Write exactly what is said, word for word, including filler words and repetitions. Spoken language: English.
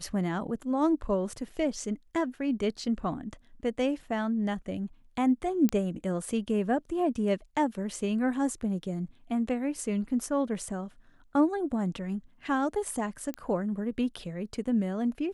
went out with long poles to fish in every ditch and pond, but they found nothing. And then Dame Ilse gave up the idea of ever seeing her husband again, and very soon consoled herself, only wondering how the sacks of corn were to be carried to the mill in future.